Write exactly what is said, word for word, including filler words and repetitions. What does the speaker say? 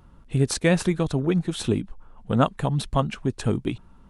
He had scarcely got a wink of sleep when up comes Punch with Toby.